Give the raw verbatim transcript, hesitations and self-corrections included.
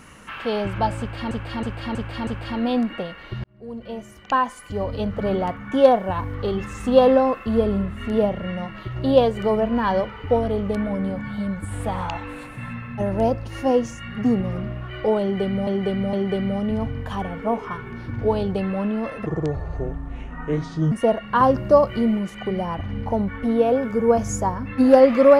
que es básicamente un espacio entre la tierra, el cielo y el infierno, y es gobernado por el demonio himself, el Red Face Demon, o el, demo, el, demo, el demonio cara roja, o el demonio rojo. Es un ser alto y muscular, con piel gruesa, piel gruesa